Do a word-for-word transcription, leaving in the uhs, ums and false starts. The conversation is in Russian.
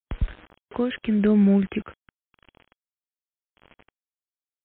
Кошкин дом мультик.